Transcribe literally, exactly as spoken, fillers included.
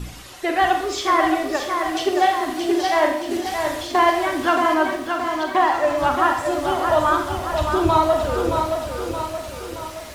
Deməli bu şəriyyət, kimlər bu şəriyyət, şəriyyət qazanadı, qazanadı, haqsızlıq olan dumalıdır.